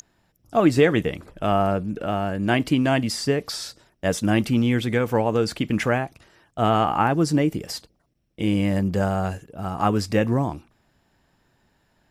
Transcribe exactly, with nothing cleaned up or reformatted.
Oh, he's everything. Uh, uh, nineteen ninety-six, that's nineteen years ago for all those keeping track, uh, I was an atheist, and uh, uh, I was dead wrong.